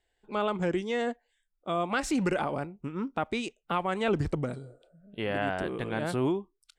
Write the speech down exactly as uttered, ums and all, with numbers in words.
malam harinya uh, masih berawan, mm-hmm. tapi awannya lebih tebal. Ya, begitu, dengan ya. suhu